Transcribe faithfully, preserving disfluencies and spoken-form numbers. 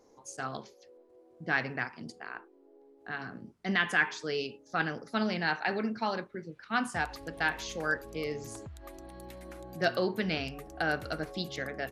self, diving back into that. Um, and that's actually, fun, funnily enough, I wouldn't call it a proof of concept, but that short is the opening of, of a feature that